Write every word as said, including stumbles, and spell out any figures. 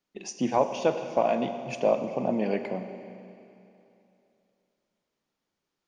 Ist die Hauptstadt der Vereinigten Staaten von Amerika.